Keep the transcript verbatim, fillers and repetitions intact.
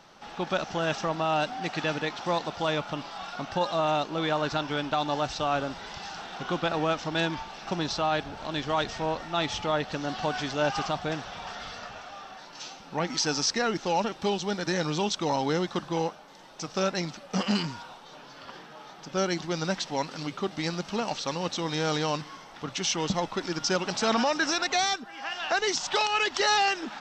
Good bit of play from uh, Nicky Davidix, brought the play up and, and put uh, Louis Alexander in down the left side, and a good bit of work from him. Come inside on his right foot, nice strike, and then Podge is there to tap in. Right, he says, a scary thought. If Pools win today and results go our way, we could go to thirteenth to thirteenth to win the next one, and we could be in the playoffs. I know it's only early on, but it just shows how quickly the table can turn. Amondi's in again, and he scored again!